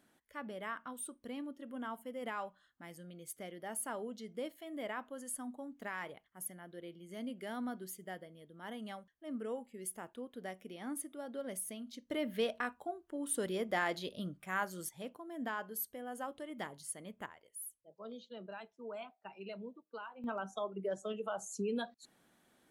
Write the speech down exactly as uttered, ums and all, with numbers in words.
caberá ao Supremo Tribunal Federal, mas o Ministério da Saúde defenderá a posição contrária. A senadora Elisiane Gama, do Cidadania do Maranhão, lembrou que o Estatuto da Criança e do Adolescente prevê a compulsoriedade em casos recomendados pelas autoridades sanitárias. É bom a gente lembrar que o ECA ele é muito claro em relação à obrigação de vacina